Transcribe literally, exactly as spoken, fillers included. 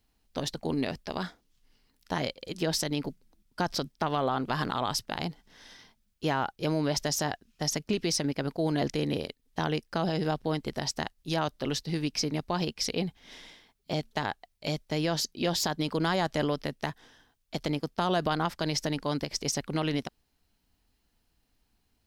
toista kunnioittava. Tai jos sä niin kuin katsot tavallaan vähän alaspäin. Ja, ja mun mielestä tässä, tässä klipissä, mikä me kuunneltiin, niin tämä oli kauhean hyvä pointti tästä jaottelusta hyviksiin ja pahiksiin. Että, että jos, jos sä oot niin kuin ajatellut, että, että niin kuin Taliban Afganistanin kontekstissa, kun oli niitä